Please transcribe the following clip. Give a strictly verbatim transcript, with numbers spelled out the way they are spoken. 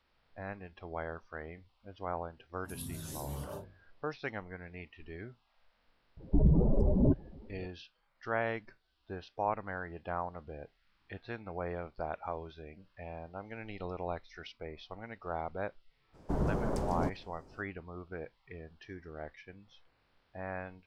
and into wireframe as well into vertices mode. First thing I'm going to need to do is drag this bottom area down a bit. It's in the way of that housing, and I'm going to need a little extra space. So I'm going to grab it, limit Y so I'm free to move it in two directions, and